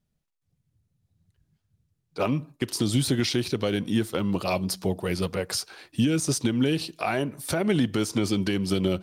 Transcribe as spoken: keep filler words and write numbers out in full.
Dann gibt es eine süße Geschichte bei den I F M Ravensburg Razorbacks. Hier ist es nämlich ein Family Business in dem Sinne.